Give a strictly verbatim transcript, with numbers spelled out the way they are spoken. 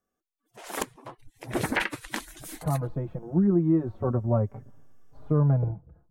conversation really is sort of like sermon